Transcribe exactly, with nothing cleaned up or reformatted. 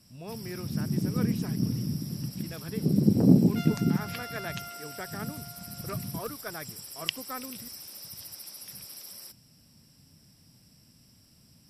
म मेरो साथीसँग रिसाएको थिएँ किनभने उनको आफ्नाका लागि एउटा कानुन र अरूका लागि अर्को कानुन थियो।